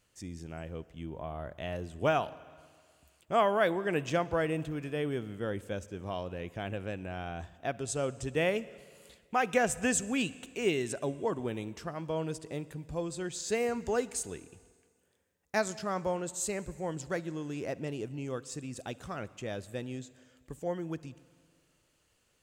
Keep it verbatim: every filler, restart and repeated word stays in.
season. I hope you are as well. All right, we're going to jump right into it today. We have a very festive holiday kind of an uh, episode today. My guest this week is award-winning trombonist and composer Sam Blakeslee. As a trombonist, Sam performs regularly at many of New York City's iconic jazz venues, performing with the